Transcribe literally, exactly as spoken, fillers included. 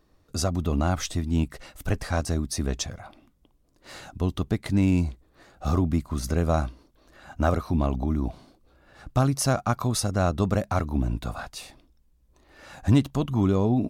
zabudol návštevník v predchádzajúci večer. Bol to pekný, hrubý kus dreva, na vrchu mal guľu. Palica, akou sa dá dobre argumentovať. Hneď pod guľou